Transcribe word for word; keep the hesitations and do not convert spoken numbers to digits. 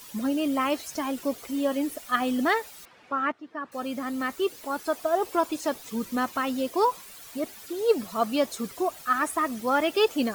मैले लाइफस्टाइलको क्लियरेन्स आइलमा पार्टीका परिधानमाथि पचहत्तर प्रतिशत छुटमा पाइएको यति भव्य छुटको आशा गरेकै थिइनँ।